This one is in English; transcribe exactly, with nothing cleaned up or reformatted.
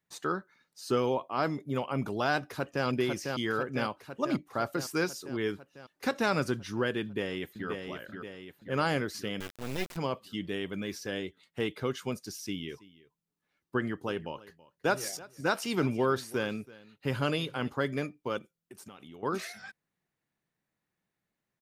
So I'm, you know, I'm glad cut down days cut down, here. Cut now, down, let down, me preface cut this down, with cut down, cut down is a dreaded day if you're a player. If you're, if you're, and I understand it. When they come up to you, Dave, and they say, hey, coach wants to see you. Bring your playbook. That's, yeah. that's, that's even that's worse than, than, hey, honey, I'm pregnant, but it's not yours.